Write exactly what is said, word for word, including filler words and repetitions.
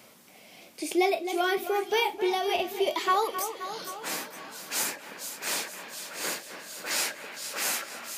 Just let it dry for a bit, blow it if it helps.